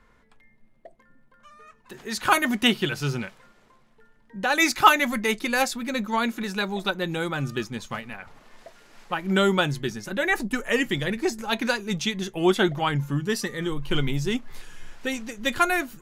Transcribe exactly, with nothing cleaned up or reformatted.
It's kind of ridiculous, isn't it? That is kind of ridiculous. We're going to grind for these levels like they're no man's business right now. Like no man's business. I don't have to do anything. I could, I could like legit just auto grind through this and it will kill them easy. They, they, they kind of,